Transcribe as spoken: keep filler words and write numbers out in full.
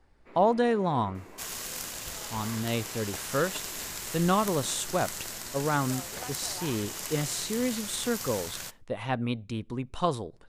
All day long, on May thirty-first, the Nautilus swept around the sea in a series of circles that had me deeply puzzled.